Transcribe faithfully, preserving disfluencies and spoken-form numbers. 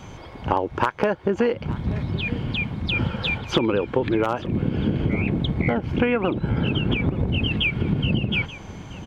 Alpaca, is it? Somebody will put me right. There's three of them.